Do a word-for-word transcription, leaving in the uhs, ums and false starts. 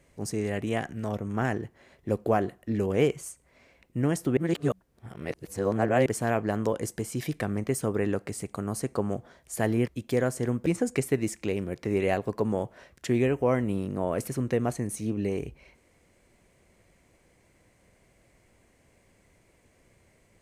consideraría normal, lo cual lo es, no estuviera yo. Don Álvaro empezar hablando específicamente sobre lo que se conoce como salir y quiero hacer un... ¿Piensas que este disclaimer te diré algo como trigger warning o este es un tema sensible?